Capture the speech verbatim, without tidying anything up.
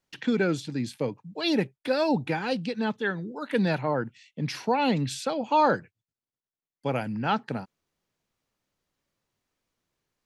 kudos to these folks. Way to go, guy, getting out there and working that hard and trying so hard. But I'm not going to